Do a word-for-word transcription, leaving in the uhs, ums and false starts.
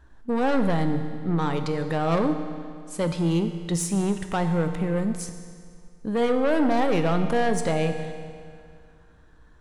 "Well then, my dear girl," said he, deceived by her appearance, "they were married on Thursday."